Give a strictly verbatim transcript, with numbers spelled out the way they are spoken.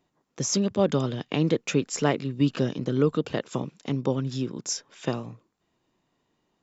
The Singapore dollar ended trade slightly weaker in the local platform and bond yields fell.